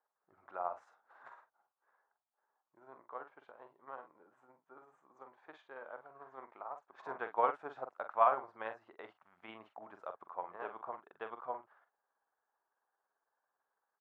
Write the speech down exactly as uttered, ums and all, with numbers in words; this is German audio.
im Glas. Sind Goldfische eigentlich immer, das ist, das ist so ein Fisch, der einfach nur so ein Glas bekommt. Stimmt, der Goldfisch hat aquariumsmäßig echt wenig Gutes abbekommen. Ja. Der bekommt, der bekommt